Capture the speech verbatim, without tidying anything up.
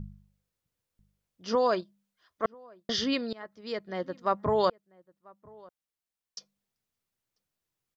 Джой, покажи мне ответ на этот вопрос.